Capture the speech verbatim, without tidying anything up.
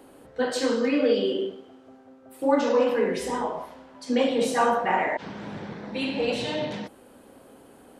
but to really forge a way for yourself, to make yourself better. Be patient.